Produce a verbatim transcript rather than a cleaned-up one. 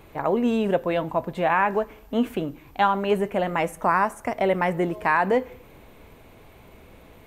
o livro, apoiar um copo de água, enfim, é uma mesa que ela é mais clássica, ela é mais delicada.